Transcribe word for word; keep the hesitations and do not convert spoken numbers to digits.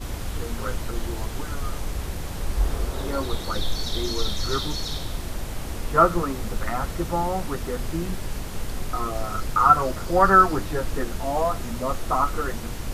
thing where so you were winner, yeah, with like they were dribble, juggling the basketball with their feet. Uh, Otto Porter was just in awe. He loved soccer and